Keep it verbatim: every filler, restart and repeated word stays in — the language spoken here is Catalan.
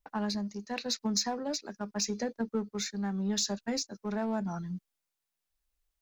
a les entitats responsables la capacitat de proporcionar millors serveis de correu anònim.